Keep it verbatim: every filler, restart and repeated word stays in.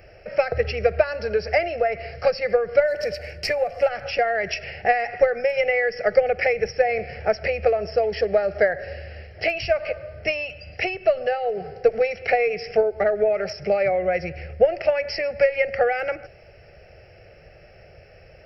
The fact that you've abandoned it anyway because you've reverted to a flat charge uh, where millionaires are going to pay the same as people on social welfare. Taoiseach, the people know that we've paid for our water supply already. one point two billion per annum.